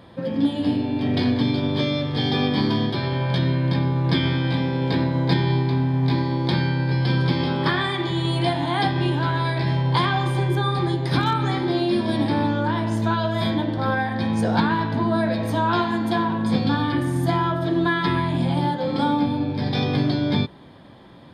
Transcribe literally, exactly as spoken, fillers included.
with me.